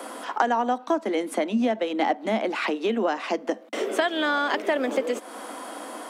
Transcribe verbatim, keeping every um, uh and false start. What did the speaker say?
العلاقات الإنسانية بين أبناء الحي الواحد. صار لنا أكثر من ثلاث